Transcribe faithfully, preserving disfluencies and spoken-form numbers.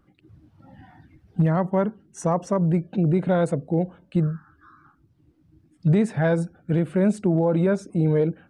यहाँ पर साफ साफ दिख दिख रहा है सबको कि this has reference to वॉरियस email